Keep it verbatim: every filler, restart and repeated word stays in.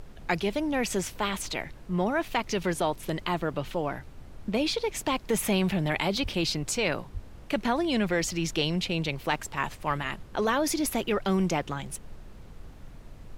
are giving nurses faster, more effective results than ever before. They should expect the same from their education, too. Capella University's game-changing FlexPath format allows you to set your own deadlines